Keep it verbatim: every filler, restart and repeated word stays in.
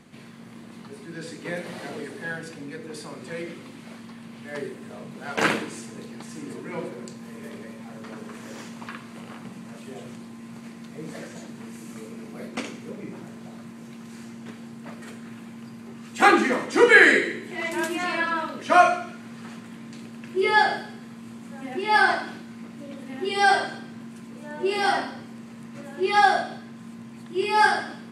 Let's do this again. That way your parents can get this on tape. There you go. That way they can see you real good. Hey, hey, hey. Okay. Chanjio, Chumi! Chanjio! Shut! Here! Here! Here! Here! Here! Here!